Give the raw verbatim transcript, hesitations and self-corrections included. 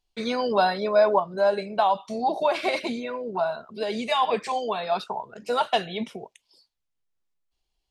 英文，因为我们的领导不会英文，不对，一定要会中文，要求我们，真的很离谱。